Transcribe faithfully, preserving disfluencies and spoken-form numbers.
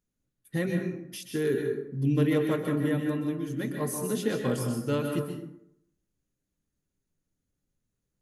Hem işte bunları yaparken bir yandan da yüzmek aslında şey yaparsınız daha fit